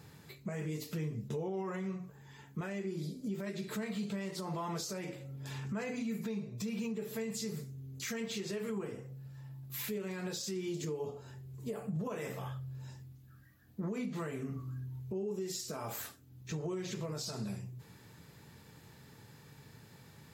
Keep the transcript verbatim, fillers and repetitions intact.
Maybe it's been boring. Maybe you've had your cranky pants on by mistake. Maybe you've been digging defensive trenches everywhere, feeling under siege or, you know, whatever. We bring all this stuff to worship on a Sunday.